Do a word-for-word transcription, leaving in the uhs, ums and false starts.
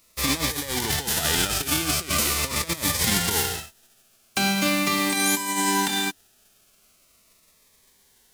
Final de la Eurocopa en la serie en serie por Canal cinco.